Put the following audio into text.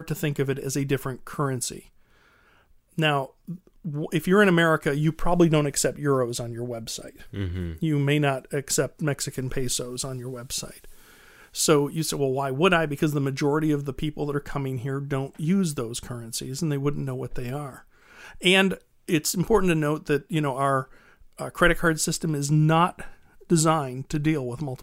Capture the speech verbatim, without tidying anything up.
to think of it as a different currency. Now, if you're in America, you probably don't accept euros on your website. Mm-hmm. You may not accept Mexican pesos on your website. So you say, well, why would I? Because the majority of the people that are coming here don't use those currencies, and they wouldn't know what they are. And it's important to note that, you know, our uh, credit card system is not designed to deal with multiple